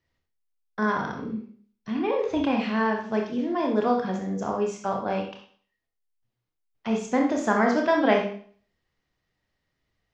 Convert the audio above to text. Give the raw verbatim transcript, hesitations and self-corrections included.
Um, I don't even think I have like, even my little cousins always felt like I spent the summers with them, but I